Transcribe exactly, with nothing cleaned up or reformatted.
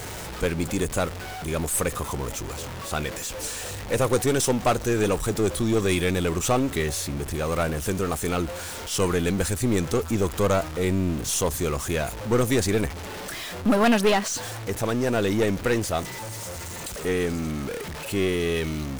permitir estar, digamos, frescos como lechugas, sanetes. Estas cuestiones son parte del objeto de estudio de Irene Lebrusan, que es investigadora en el Centro Nacional sobre el Envejecimiento y doctora en Sociología. Buenos días, Irene. Muy buenos días. Esta mañana leía en prensa eh, que